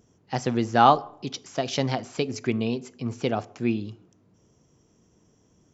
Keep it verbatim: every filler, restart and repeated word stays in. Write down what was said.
As a result, each section had six grenades instead of three.